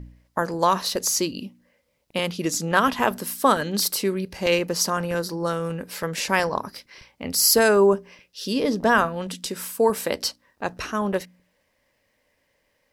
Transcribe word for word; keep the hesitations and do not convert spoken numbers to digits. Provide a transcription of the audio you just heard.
are lost at sea, and he does not have the funds to repay Bassanio's loan from Shylock, and so he is bound to forfeit a pound of